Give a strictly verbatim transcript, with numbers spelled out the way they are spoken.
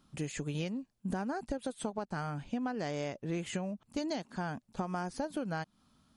주슈긴 다나 탭서 속바당 히말라야 리숑 테네칸 토마 산소나